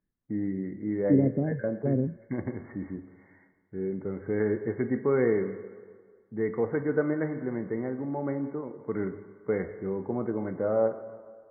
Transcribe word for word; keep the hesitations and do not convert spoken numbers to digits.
y, y de ahí en pirata, adelante, claro. sí, sí. Eh, Entonces, ese tipo de, de cosas yo también las implementé en algún momento, porque pues yo como te comentaba,